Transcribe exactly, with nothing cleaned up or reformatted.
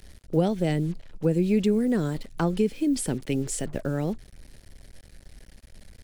"Well then, whether you do or not, I'll give him something," said the Earl.